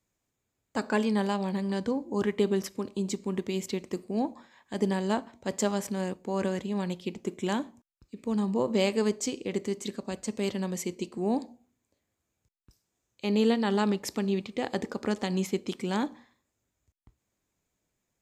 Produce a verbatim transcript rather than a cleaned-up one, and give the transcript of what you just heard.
தக்காளி நல்லா வணங்கினதும் ஒரு டேபிள் ஸ்பூன் இஞ்சி பூண்டு பேஸ்ட் எடுத்துக்குவோம். அது நல்லா பச்சை வாசனை போகிற வரையும் வணக்கி எடுத்துக்கலாம். இப்போது நம்ம வேக வச்சு எடுத்து வச்சுருக்க பச்சை பயிரை நம்ம சேர்த்திக்குவோம். எண்ணெயில் நல்லா மிக்ஸ் பண்ணி விட்டுட்டு அதுக்கப்புறம் தண்ணி சேர்த்திக்கலாம்.